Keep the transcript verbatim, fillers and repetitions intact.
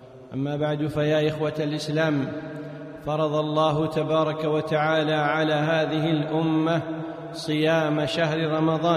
أما بعد، فيا إخوة الإسلام، فرض الله تبارك وتعالى على هذه الأمة صيام شهر رمضان